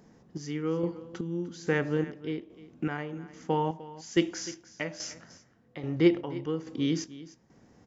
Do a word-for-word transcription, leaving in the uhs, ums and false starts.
zero two seven eight nine four six S and date of birth is